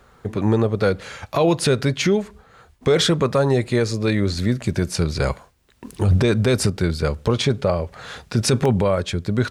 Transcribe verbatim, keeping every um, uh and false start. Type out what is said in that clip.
Мене питають, а оце ти чув? Перше питання, яке я задаю, звідки ти це взяв? Де, де це ти взяв? Прочитав? Ти це побачив? Тобі